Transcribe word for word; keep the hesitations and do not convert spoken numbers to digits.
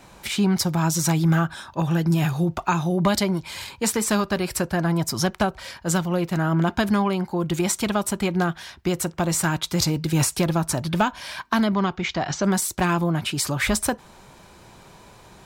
vším, co vás zajímá ohledně hub a houbaření. Jestli se ho tedy chcete na něco zeptat, zavolejte nám na pevnou linku dvě dva jedna pět pět čtyři dvě dva dva anebo napište es em es zprávu na číslo šest set